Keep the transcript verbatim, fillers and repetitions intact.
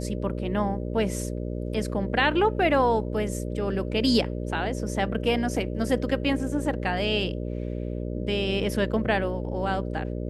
sí, ¿por qué no? Pues es comprarlo, pero pues yo lo quería, ¿sabes? O sea, porque no sé, no sé, ¿tú qué piensas acerca de, de eso de comprar o, o adoptar?